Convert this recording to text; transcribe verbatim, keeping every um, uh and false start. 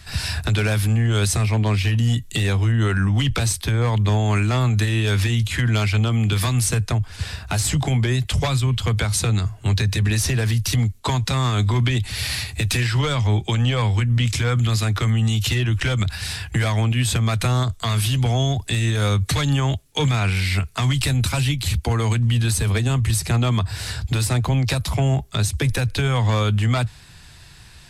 de l'avenue Saint-Jean d'Angély et rue Louis Pasteur. Dans l'un des véhicules, un jeune homme de vingt-sept ans a succombé. Trois autres personnes ont été blessées. La victime, Quentin Gobet, était joueur au Niort Rugby Club. Dans un communiqué, le club lui a rendu ce matin un vibrant et euh, poignant hommage. Un week-end tragique pour le rugby de Sévrien, puisqu'un homme de cinquante-quatre ans, spectateur du match